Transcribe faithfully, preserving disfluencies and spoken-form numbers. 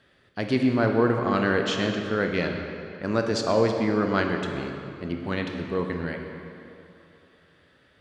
I give you my word of honor it shan't occur again, and let this always be a reminder to me," and he pointed to the broken ring.